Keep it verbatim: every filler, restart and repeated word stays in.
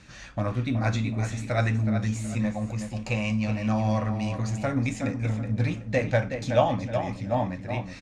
Quando tu ti immagini queste strade lunghissime con questi canyon enormi, queste strade lunghissime dritte per chilometri e chilometri,